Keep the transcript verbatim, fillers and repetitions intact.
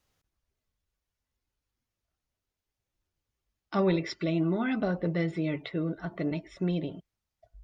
I will explain more about the Bezier tool at the next meeting.